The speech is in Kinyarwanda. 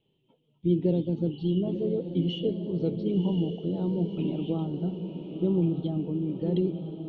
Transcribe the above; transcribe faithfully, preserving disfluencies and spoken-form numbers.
bigaragaza byimazeyo ibisekuruza by'inkomoko y'amoko nyarwanda yo mu miryango migari